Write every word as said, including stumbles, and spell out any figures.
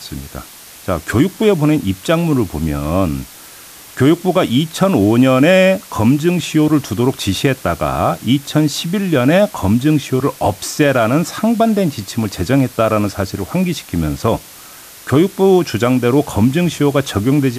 있습니다. 자, 교육부에 보낸 입장문을 보면 교육부가 이천오 년에 검증 시효를 두도록 지시했다가 이천십일 년에 검증 시효를 없애라는 상반된 지침을 제정했다라는 사실을 환기시키면서 교육부 주장대로 검증 시효가 적용되지